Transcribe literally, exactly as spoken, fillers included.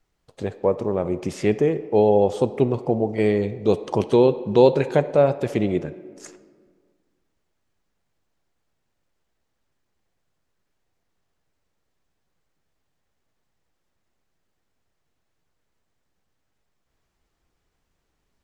tres cuatro la veintisiete o son turnos como que dos, con todo, dos o tres cartas te finiquitan.